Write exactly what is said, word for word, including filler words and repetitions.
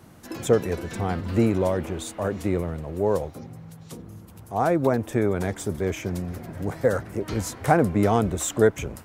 certainly at the time, the largest art dealer in the world. I went to an exhibition where it was kind of beyond description.